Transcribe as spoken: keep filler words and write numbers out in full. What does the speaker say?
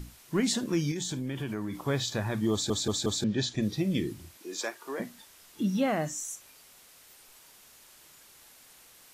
Recently you submitted a request to have your S O S M discontinued. Is that correct? Yes.